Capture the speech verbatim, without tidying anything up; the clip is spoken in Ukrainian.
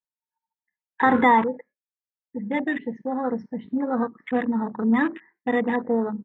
Ардарік, здибивши свого розпашнілого чорного коня перед Гатилом,